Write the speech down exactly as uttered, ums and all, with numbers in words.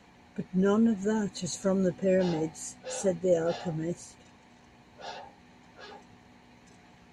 "But none of that is from the pyramids," said the alchemist.